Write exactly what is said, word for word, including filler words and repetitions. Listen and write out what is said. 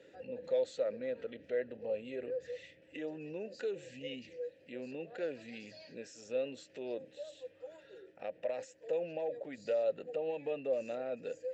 no calçamento ali perto do banheiro. Eu nunca vi, eu nunca vi nesses anos todos a praça tão mal cuidada, tão abandonada.